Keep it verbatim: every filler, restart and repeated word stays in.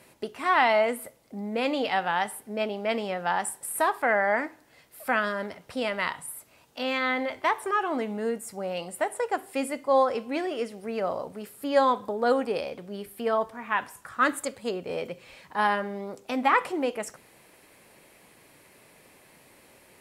because many of us, many, many of us suffer from P M S. And that's not only mood swings, that's like a physical, it really is real. We feel bloated, we feel perhaps constipated, um, and that can make us